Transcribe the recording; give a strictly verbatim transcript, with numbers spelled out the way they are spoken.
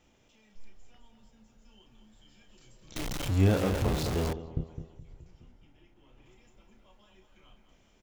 Я опоздал.